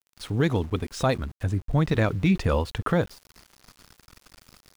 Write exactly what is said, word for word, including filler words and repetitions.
wriggled with excitement as he pointed out details to Chris.